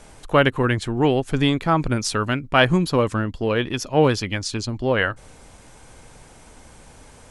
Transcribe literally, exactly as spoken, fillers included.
Quite according to rule, for the incompetent servant, by whomsoever employed, is always against his employer.